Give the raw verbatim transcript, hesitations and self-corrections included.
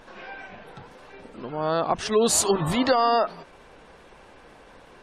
Nochmal Abschluss und wieder